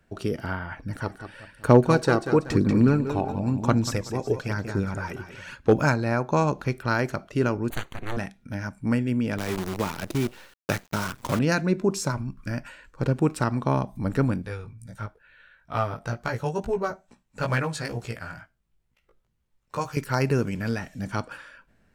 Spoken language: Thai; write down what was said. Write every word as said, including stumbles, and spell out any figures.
โอ เค อาร์ นะครับเขาก็จะพูดถึงเรื่องของคอนเซปต์ว่า โอ เค อาร์ คืออะไรผมอ่านแล้วก็คล้ายๆกับที่เรารู้จักกันแหละนะครับไม่ได้มีอะไรหวือหวาที่แตกต่างขออนุญาตไม่พูดซ้ำนะเพราะถ้าพูดซ้ำก็มันก็เหมือนเดิมนะครับถัดไปเขาก็พูดว่าทำไมต้องใช้ โอ เค อาร์ ก็คล้ายๆเดิมอีกนั่นแหละนะครับ